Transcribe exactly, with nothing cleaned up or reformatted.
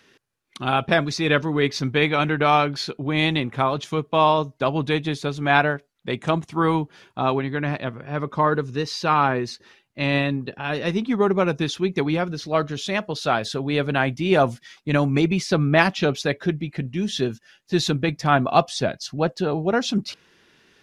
Uh, Pam, we see it every week. Some big underdogs win in college football, double digits, doesn't matter. They come through uh, when you're going to have, have a card of this size. And I, I think you wrote about it this week that we have this larger sample size. So we have an idea of, you know, maybe some matchups that could be conducive to some big time upsets. What uh, what are some teams